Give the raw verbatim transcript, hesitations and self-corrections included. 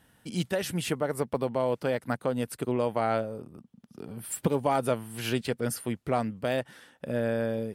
I też mi się bardzo podobało to, jak na koniec królowa wprowadza w życie ten swój plan B